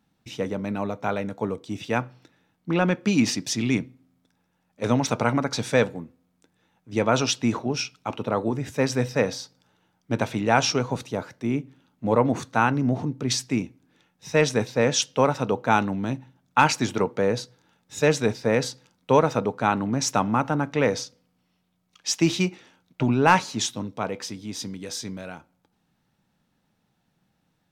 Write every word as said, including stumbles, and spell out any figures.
Για μένα όλα τα άλλα είναι κολοκύθια. Μιλάμε ποίηση ψηλή. Εδώ όμως τα πράγματα ξεφεύγουν. Διαβάζω στίχους από το τραγούδι «Θες δε θες». Με τα φιλιά σου έχω φτιαχτεί, μωρό μου φτάνει, μου έχουν πριστεί. Θες δε θες, τώρα θα το κάνουμε, ας τις ντροπές. Θες δε θες, τώρα θα το κάνουμε, σταμάτα να κλαις. Στίχοι τουλάχιστον παρεξηγήσιμοι για σήμερα.